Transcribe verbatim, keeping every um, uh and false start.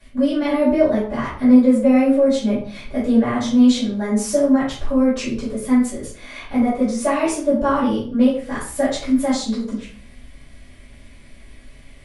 We men are built like that, and it is very fortunate that the imagination lends so much poetry to the senses, and that the desires of the body make thus such concession to the